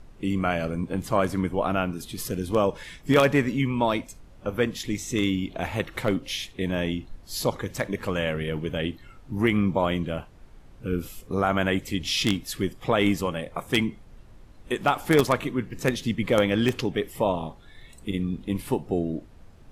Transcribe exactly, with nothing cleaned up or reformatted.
email and, and ties in with what Ananda's just said as well. The idea that you might eventually see a head coach in a soccer technical area with a ring binder of laminated sheets with plays on it, I think it, that feels like it would potentially be going a little bit far in, in football